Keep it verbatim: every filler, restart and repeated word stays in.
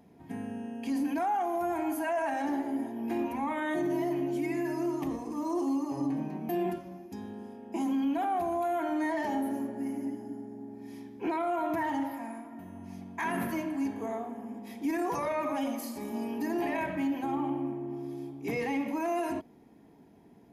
'cause no one's hurt me more than you, and no one ever will. No matter how I think we grow, you always seem to let me know it ain't worth